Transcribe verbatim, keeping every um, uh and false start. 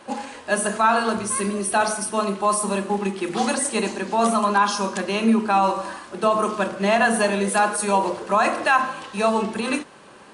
Zahvalila bi se Ministarstvu spoljnih poslova Republike Bugarske jer je prepoznalo našu akademiju kao dobrog partnera za realizaciju ovog projekta i ovom prilikom